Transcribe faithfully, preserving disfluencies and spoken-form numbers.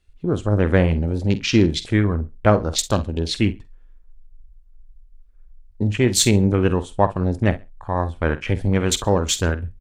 He was rather vain of his neat shoes, too, and doubtless stunted his feet. And she had seen the little spot on his neck caused by the chafing of his collar stud.